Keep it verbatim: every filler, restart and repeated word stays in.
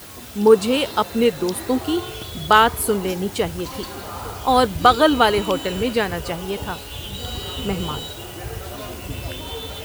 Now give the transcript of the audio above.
मुझे अपने दोस्तों की बात सुन लेनी चाहिए थी और बगल वाले होटल में जाना चाहिए था। मेहमान।